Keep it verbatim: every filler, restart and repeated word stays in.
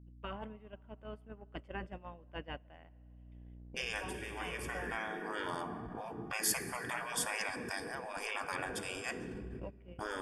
बाहर में जो रखा होता है उसमें वो कचरा जमा होता जाता है। एक्चुअली वही फिल्टर वो बेसिक फिल्टर जो सही रहता है वही लगाना चाहिए। ओके।